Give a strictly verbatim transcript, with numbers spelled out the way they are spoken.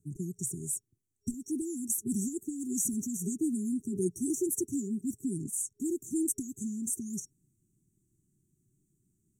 and practices. Doctor Babs with high quality essentials you'll be wearing for vacations to come with Quince. Go to quince dot com slash